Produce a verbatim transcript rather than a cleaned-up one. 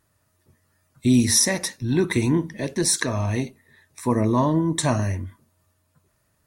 He sat looking at the sky for a long time.